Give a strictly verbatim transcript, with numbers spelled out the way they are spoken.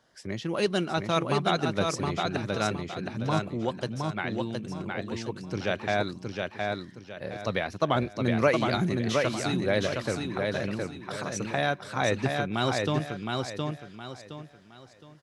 وايضا اثار ما بعد الفاكسينيشن ما بعد الفاكسينيشن ماكو وقت مع الوقت مع وقت ترجع الحال ترجع الحال طبيعتها. طبعا من رايي يعني من رايي ولا لا اكثر من لا اكثر خلاص الحياه هاي ديفرنت مايلستون مايلستون